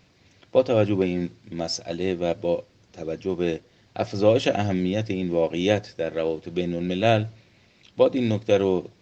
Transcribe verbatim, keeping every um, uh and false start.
با توجه به این مسئله و با توجه به افزایش اهمیت این واقعیت در روابط بین الملل، باید این نکته رو